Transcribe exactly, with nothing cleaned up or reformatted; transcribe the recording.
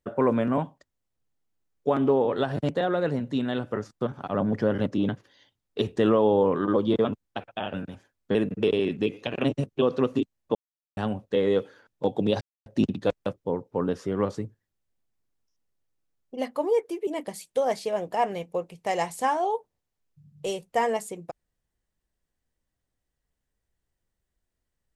por lo menos cuando la gente habla de Argentina y las personas hablan mucho de Argentina, este lo, lo llevan a carne, pero de, de carne de otro tipo, como ustedes, o comidas típicas, por, por decirlo así. Y las comidas típicas casi todas llevan carne, porque está el asado, eh, están las empanadas.